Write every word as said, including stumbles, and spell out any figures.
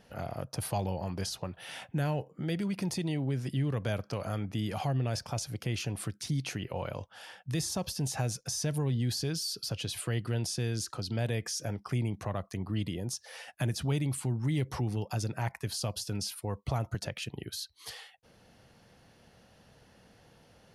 uh, to follow on this one. Now, maybe we continue with you, Roberto, and the harmonized classification for tea tree oil. This substance has several uses, such as fragrances, cosmetics, and cleaning product ingredients, and it's waiting for reapproval as an active substance for plant protection use.